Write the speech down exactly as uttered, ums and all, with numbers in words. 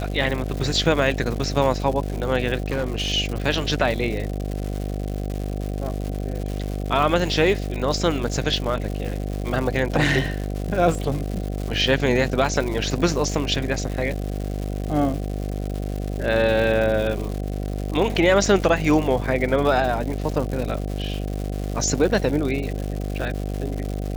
يعني ما تتبسطش فيها مع عيلتك، هتتبسط فيها مع اصحابك، انما غير كده مش ما فيهاش انشطه عائليه يعني. لا مفيهاش. انا عامه شايف ان اصلا ما تسافرش مع اهلك يعني مهما كان انت محتاج. اصلا مش شايف ان دي هتبقى احسن يعني، مش هتتبسط اصلا، مش شايف دي احسن حاجه. اه آم، ممكن يعني مثلا انت رايح يوم او حاجه، انما بقى قاعدين فتره كده لا، مش اصل بجد هتعملوا ايه يعني؟ مش عارف تعمل ايه.